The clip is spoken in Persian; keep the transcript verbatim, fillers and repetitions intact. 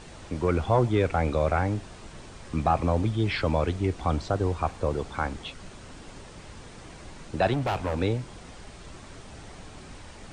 گلهای رنگارنگ، برنامه شماره پانصد و هفتاد و پنج. در این برنامه